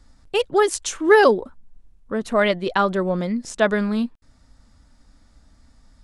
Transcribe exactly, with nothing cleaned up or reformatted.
"It was true," retorted the elder woman stubbornly.